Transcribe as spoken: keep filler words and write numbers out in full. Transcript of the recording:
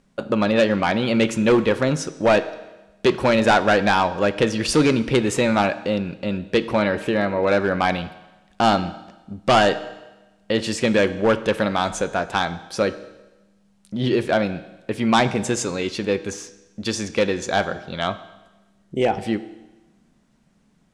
the money that you're mining, it makes no difference what Bitcoin is at right now, like, because you're still getting paid the same amount in in Bitcoin or Ethereum or whatever you're mining, um but it's just gonna be like worth different amounts at that time. So like, you, if I mean if you mine consistently, it should be like this just as good as ever, you know? Yeah. If you